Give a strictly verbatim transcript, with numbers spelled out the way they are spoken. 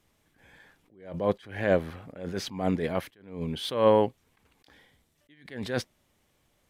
we are about to have uh, this Monday afternoon. So if you can just